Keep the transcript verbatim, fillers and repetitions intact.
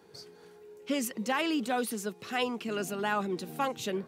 His daily doses of painkillers allow him to function,